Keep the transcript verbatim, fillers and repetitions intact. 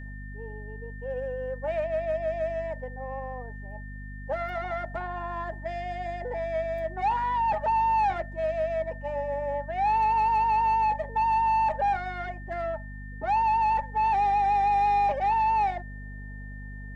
Или видно же, то по-зеленому тільки видно, то по-зеленому.